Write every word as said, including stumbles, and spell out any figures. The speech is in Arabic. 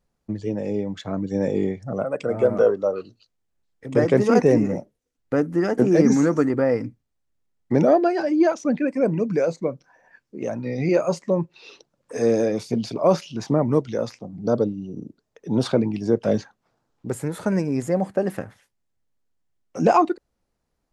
هعمل هنا ايه ومش هعمل هنا ايه. لا لا، كانت جامده اه. قوي اللعبه دي. كان بقت كان في إيه تاني دلوقتي بقى؟ بقت دلوقتي الإدس. مونوبولي باين. من اه ما هي هي اصلا كده كده منوبلي اصلا. يعني هي اصلا آه، في في الاصل اسمها منوبلي اصلا اللعبه ال- النسخه الانجليزيه بتاعتها. بس النسخة الإنجليزية مختلفة. لا اعتقد